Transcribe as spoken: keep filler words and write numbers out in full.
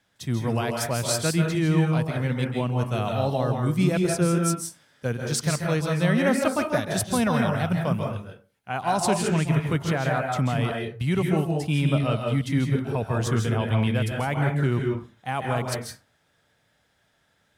to, to relax slash study to. I think I'm going to make one with uh, all our movie episodes that it just kind of plays on there. You know, stuff like that. Just playing around, having fun with it. I also just want to give a quick shout out to my beautiful team of YouTube helpers who have been helping me. That's Wagner Coop, at Wegs.